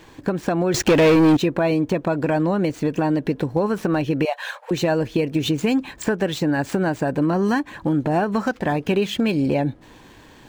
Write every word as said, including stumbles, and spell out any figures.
Комсомольский районе Чапайын теп агрономе Светлана Петухова самахибе хужалық ердюжизен садыржына сынасады малла, он ба вахытра керешмелле.